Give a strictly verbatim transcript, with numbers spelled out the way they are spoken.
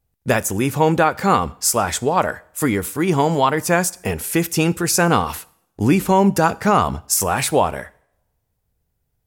That's leafhome.com slash water for your free home water test and fifteen percent off. leafhome.com slash water.